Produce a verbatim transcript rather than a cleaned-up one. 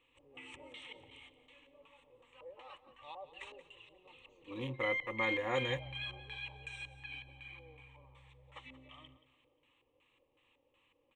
Sim, para trabalhar, né?